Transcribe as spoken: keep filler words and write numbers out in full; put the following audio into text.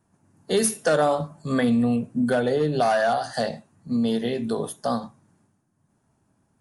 ਇਸ ਤਰ੍ਹਾਂ ਮੈਨੂੰ ਗਲੇ ਲਾਇਆ ਹੈ ਮੇਰੇ ਦੋਸਤਾਂ